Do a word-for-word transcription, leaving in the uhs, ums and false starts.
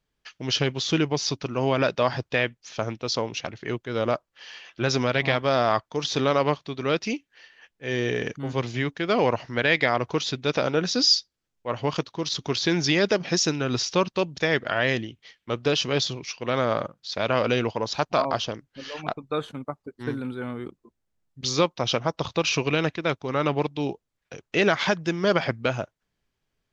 ومش هيبصوا لي بصة اللي هو لا ده واحد تعب في هندسة ومش عارف ايه وكده، لا. لازم اراجع اه. بقى على الكورس اللي انا باخده دلوقتي، مم. اوفر فيو كده، واروح مراجع على كورس الداتا اناليسس، واروح واخد كورس كورسين زياده، بحيث ان الستارت اب بتاعي يبقى عالي. ما ابداش باي شغلانه سعرها قليل وخلاص، حتى اه، عشان اللي هو ما تبداش من تحت مم. السلم زي ما بيقولوا. بالظبط، عشان حتى اختار شغلانه كده اكون انا برضو الى حد ما بحبها.